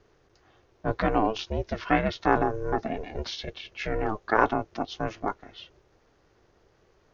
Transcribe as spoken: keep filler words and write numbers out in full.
We kunnen ons niet tevreden stellen met een institutioneel kader dat zo zwak is.